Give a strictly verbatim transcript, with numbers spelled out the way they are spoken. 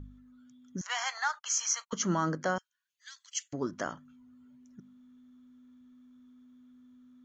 वह न किसी से कुछ मांगता न कुछ बोलता।